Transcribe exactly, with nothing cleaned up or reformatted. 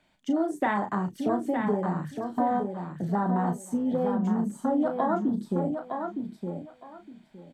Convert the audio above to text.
جز در اطراف درخت‌ها و مسیر جوی‌های آبی که